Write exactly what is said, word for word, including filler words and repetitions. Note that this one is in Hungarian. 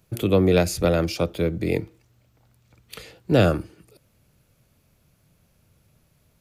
nem tudom, mi lesz velem, stb. Nem.